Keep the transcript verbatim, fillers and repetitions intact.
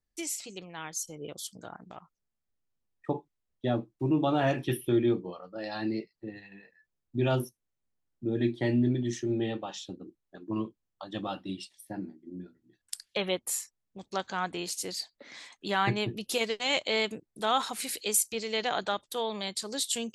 Siz filmler seviyorsun galiba. Çok, ya bunu bana herkes söylüyor bu arada. Yani e, biraz böyle kendimi düşünmeye başladım. Yani bunu acaba değiştirsem mi bilmiyorum ya. Evet, mutlaka değiştir. Yani bir kere e, daha hafif esprilere adapte olmaya çalış. Çünkü